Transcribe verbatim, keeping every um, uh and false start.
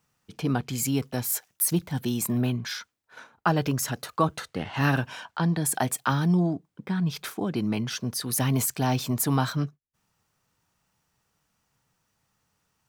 thematisiert das Zwitterwesen Mensch. Allerdings hat Gott, der Herr, anders als Anu, gar nicht vor, den Menschen zu seinesgleichen zu machen.